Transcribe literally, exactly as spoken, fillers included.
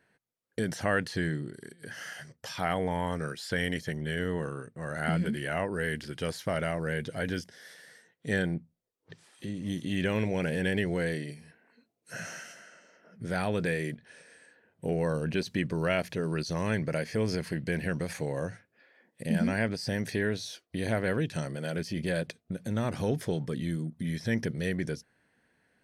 It's hard to pile on or say anything new or or add to Mhm. the outrage, the justified outrage. I just and y y you don't wanna in any way validate or just be bereft or resigned, but I feel as if we've been here before, and I Mhm. have the same fears you have every time, and that is you get n not hopeful, but you you think that maybe the